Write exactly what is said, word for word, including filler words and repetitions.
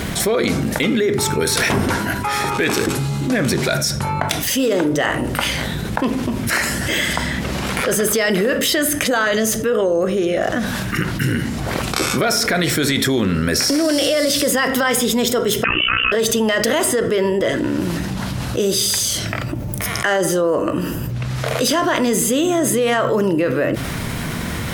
Vor Ihnen, in Lebensgröße. Bitte, nehmen Sie Platz. Vielen Dank. Das ist ja ein hübsches, kleines Büro hier. Was kann ich für Sie tun, Miss? Nun, ehrlich gesagt weiß ich nicht, ob ich bei der richtigen Adresse bin, denn ich... Also... Ich habe eine sehr, sehr ungewöhnliche...